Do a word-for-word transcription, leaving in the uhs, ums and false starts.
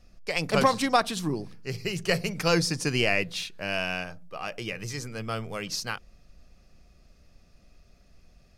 Getting closer. Impromptu matches rule. He's getting closer to the edge. Uh, but I, yeah, this isn't the moment where he snaps.